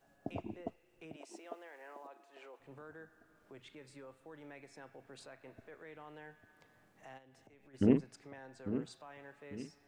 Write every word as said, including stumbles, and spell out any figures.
eight bit A D C on there, an analog to digital converter, which gives you a forty megasample per second bit rate on there. And it receives mm-hmm. its commands over mm-hmm. a S P I interface. Mm-hmm.